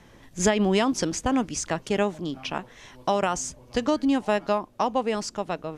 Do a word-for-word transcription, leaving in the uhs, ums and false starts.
zajmującym stanowiska kierownicze oraz tygodniowego, obowiązkowego